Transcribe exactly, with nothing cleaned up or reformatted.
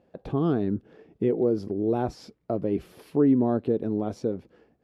time, it was less of a free market and less of